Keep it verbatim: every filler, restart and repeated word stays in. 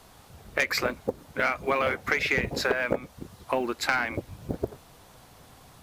Excellent. Yeah, well, I appreciate um, all the time